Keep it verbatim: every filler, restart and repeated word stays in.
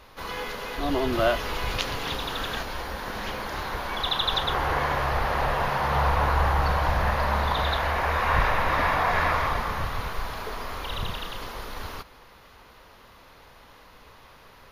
None on that.